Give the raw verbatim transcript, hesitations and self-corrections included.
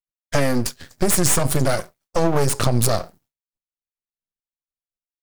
And this is something that always comes up.